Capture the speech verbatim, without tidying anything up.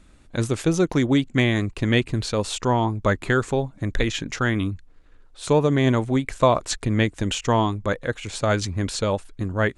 As the physically weak man can make himself strong by careful and patient training, so the man of weak thoughts can make them strong by exercising himself in right